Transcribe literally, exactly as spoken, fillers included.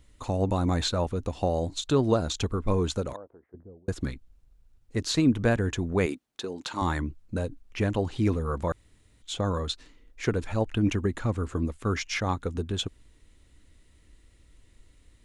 call by myself at the hall, still less to propose that Arthur should go with me. It seemed better to wait till time, that gentle healer of our sorrows, should have helped him to recover from the first shock of the disappointment.